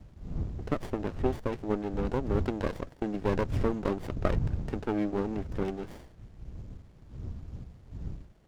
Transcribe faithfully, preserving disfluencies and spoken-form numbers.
Apart from their close ties to one another, mountain gods often develop strong bonds of temporary warm with joiners.